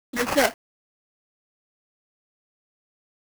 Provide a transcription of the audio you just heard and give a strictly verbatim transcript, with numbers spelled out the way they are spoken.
没事。